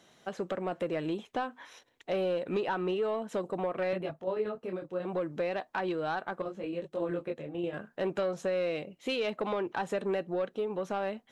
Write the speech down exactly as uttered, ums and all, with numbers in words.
súper materialista. Eh, mis amigos son como redes de apoyo que me pueden volver a ayudar a conseguir todo lo que tenía. Entonces, sí, es como hacer networking, vos sabés.